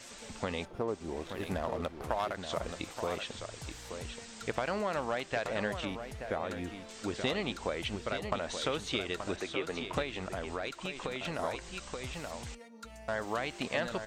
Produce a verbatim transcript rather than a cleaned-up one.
zero point eight kilojoules is now on the product side of the equation. If I don't want to write that energy value within an equation, but I want to associate it with a given equation, I write the equation out. I write the enthalpy